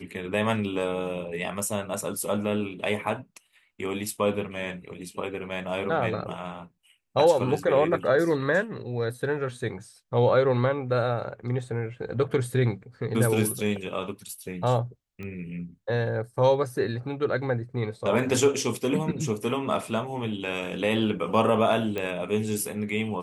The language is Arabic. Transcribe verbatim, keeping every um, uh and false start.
كده دايما ل... يعني مثلا اسال السؤال ده لاي حد، يقول لي سبايدر مان، يقول لي سبايدر مان، ايرون لا مان، لا لا، ما حدش هو خالص ممكن اقول لك ايرون بيركز. مان وسترينجر سينجز. هو ايرون مان ده مين؟ سترينجر دكتور سترينج اللي دكتور بقوله ده. سترينج، اه دكتور سترينج. اه. امم. آه، فهو بس الاثنين دول اجمد اثنين طب انت الصراحه. شو- شفت لهم شفت لهم افلامهم اللي اللي هي اللي بره بقى الافنجرز اند جيم